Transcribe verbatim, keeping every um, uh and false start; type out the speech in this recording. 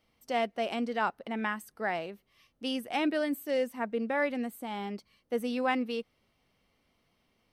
Instead, they ended up in a mass grave. These ambulances have been buried in the sand. There's a U N vehicle